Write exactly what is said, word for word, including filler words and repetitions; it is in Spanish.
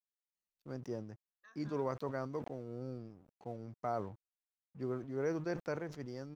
¿Sí me entiendes? Y tú lo vas tocando con un, con un palo. Yo, creo- yo creo que tú te estás refiriendo